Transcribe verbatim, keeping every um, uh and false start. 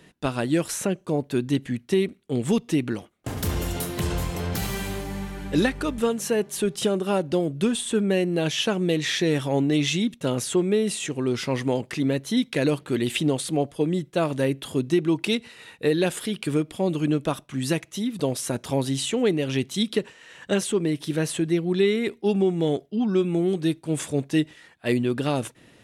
Par ailleurs, cinquante députés ont voté blanc. La COP vingt-sept se tiendra dans deux semaines à Sharm el-Cheikh en Égypte, un sommet sur le changement climatique. Alors que les financements promis tardent à être débloqués, l'Afrique veut prendre une part plus active dans sa transition énergétique. Un sommet qui va se dérouler au moment où le monde est confronté à une grave